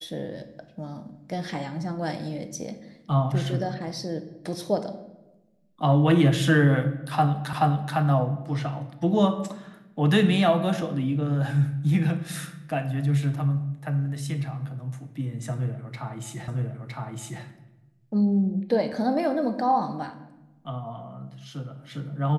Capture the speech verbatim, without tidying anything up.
是什么跟海洋相关的音乐节，啊，是的。就觉得还是不错的。啊，我也是看看看到不少，不过我对民谣歌手的一个一个感觉就是他们他们的现场可能普遍相对来说差一些，相对来说差一些。嗯，对，可能没有那么高昂吧。啊，是的，是的。然后